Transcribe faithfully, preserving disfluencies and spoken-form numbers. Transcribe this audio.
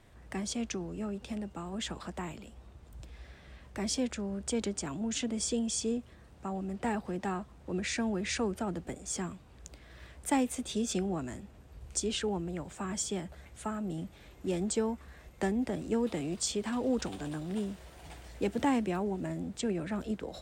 感谢主又一天的保守和带领。感谢主借着蒋牧师的信息，把我们带回到我们身为受造的本相，再一次提醒我们，即使我们有发现、发明、研究等等优等于其他物种的能力，也不代表我们就有让一朵